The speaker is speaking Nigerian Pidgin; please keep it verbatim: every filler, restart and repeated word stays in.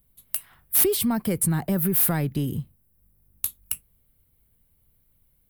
Fish market na every Friday.